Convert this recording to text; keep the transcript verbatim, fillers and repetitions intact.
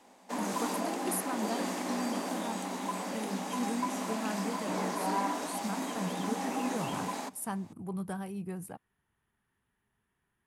Batıda kısmen ne kadar çürümüş bir halde de olsa kısmen bence götürülüyorlar. Sen bunu daha iyi gözlem.